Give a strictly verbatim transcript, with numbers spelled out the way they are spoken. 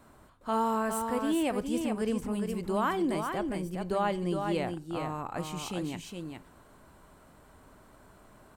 А, скорее, а, вот если мы говорим про индивидуальность, да, про индивидуальные, да, индивидуальные а, ощущения, ощущения,